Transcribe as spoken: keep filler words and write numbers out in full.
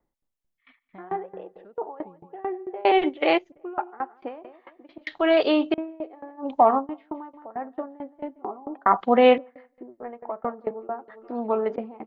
হ্যাঁ, আর এই যে সত্যি। ওয়েস্টার্ন যে ড্রেস গুলো আছে, বিশেষ করে এই যে আহ, গরমের সময় পরার জন্য যে নরম কাপড়ের, উম, মানে কটন যেগুলা, তুমি বললে যে হ্যাঁ